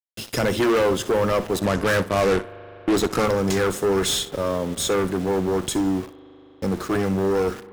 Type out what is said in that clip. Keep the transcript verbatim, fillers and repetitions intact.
kind of heroes growing up was my grandfather, who was a colonel in the Air Force, um, served in World War Two, in the Korean War,